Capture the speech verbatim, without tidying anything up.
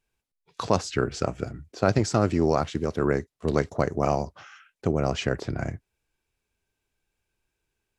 clusters of them. So I think some of you will actually be able to re- relate quite well to what I'll share tonight.